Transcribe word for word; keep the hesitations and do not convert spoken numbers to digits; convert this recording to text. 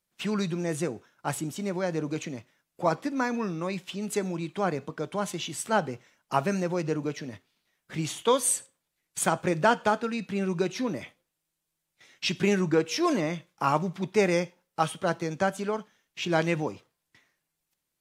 Fiul lui Dumnezeu, a simțit nevoia de rugăciune. Cu atât mai mult noi, ființe muritoare, păcătoase și slabe, avem nevoie de rugăciune. Hristos s-a predat Tatălui prin rugăciune și prin rugăciune a avut putere asupra tentațiilor și la nevoi.